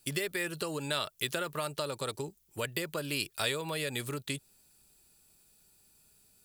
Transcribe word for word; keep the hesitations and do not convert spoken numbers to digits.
ఇదే పేరుతో ఉన్న ఇతర ప్రాంతాల కొరకు వడ్డేపల్లి అయోమయ నివృత్తి